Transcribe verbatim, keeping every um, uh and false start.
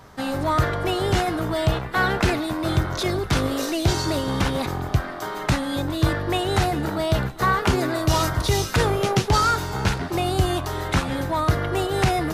You want me in the way I really need you. Do you need me? Do you need me in the way I really want you? Do you want me? Do you want me in the